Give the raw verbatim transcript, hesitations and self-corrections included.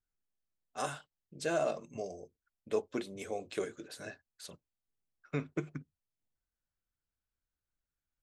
あ、じゃあ、もう、どっぷり日本教育ですね。その